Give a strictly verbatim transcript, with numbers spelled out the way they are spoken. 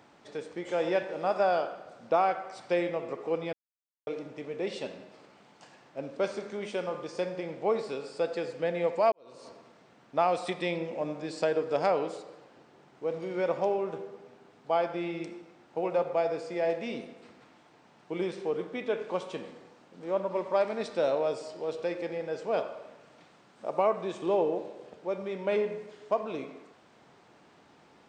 Mister Speaker, yet another dark stain of draconian intimidation and persecution of dissenting voices, such as many of ours, now sitting on this side of the House, when we were held by the hold up by the C I D police for repeated questioning. The Honourable Prime Minister was, was taken in as well. About this law, when we made public